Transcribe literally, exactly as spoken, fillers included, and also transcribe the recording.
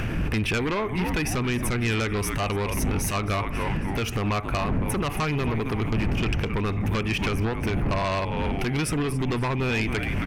pięć euro i w tej samej cenie Lego Star Wars Saga, też na Maca. Cena fajna, no bo to wychodzi troszeczkę ponad dwadzieścia złotych, a te gry są rozbudowane i tak